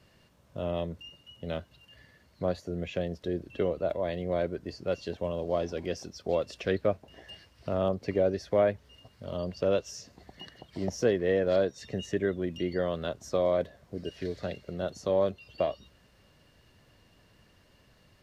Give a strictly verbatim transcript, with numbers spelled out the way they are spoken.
Um, you know, most of the machines do do it that way anyway, but this that's just one of the ways. I guess it's why it's cheaper um, to go this way. Um, so that's, you can see there though, it's considerably bigger on that side with the fuel tank than that side, but